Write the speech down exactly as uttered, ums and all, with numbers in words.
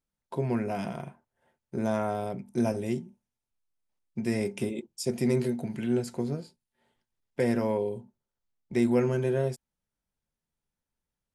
como la, la, la ley de que se tienen que cumplir las cosas, pero de igual manera